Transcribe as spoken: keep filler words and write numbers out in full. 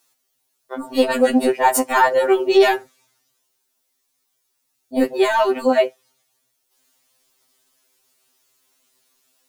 นี่เป็นวันหยุดราชการในโรงเรียนหยุดยาวด้วย